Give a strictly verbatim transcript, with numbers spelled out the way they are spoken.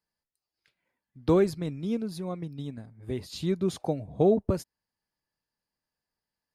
Dois meninos e uma menina vestidos com roupas